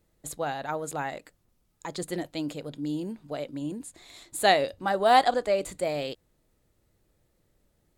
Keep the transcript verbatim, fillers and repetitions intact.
this word, I was like, I just didn't think it would mean what it means. So my word of the day today